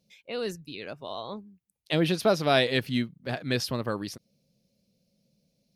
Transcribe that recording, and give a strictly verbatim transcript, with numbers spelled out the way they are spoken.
It was beautiful. And we should specify, if you missed one of our recent